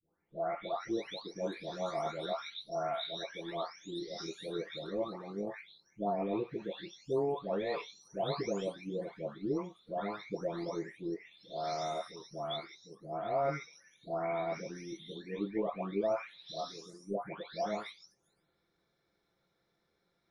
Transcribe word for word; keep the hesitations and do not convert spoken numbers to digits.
Nah, terakhir ketika di sana adalah uh, konfirmasi ahli proyek saya namanya. Nah, lalu sejak itu saya sekarang sudah nggak di U S W, sekarang sedang merintis uh, perusahaan, perusahaan uh, dari dari dua ribu delapan belas, nah, dua ribu delapan belas sampai sekarang